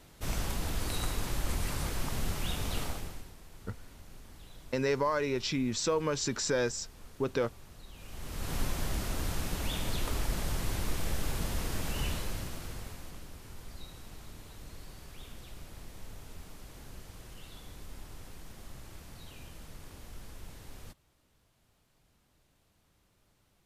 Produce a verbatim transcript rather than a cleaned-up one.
And they've already achieved so much success with their